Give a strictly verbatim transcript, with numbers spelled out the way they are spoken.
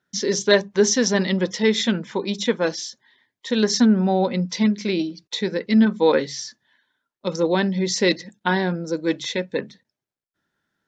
is that this is an invitation for each of us to listen more intently to the inner voice of the one who said, "I am the Good Shepherd."